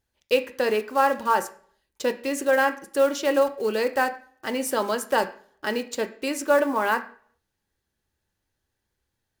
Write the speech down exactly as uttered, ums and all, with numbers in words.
एक तरेकवार भास छत्तीसगडांत चडशे लोक उलयतात आनी समजतात आनी छत्तीसगड मळांत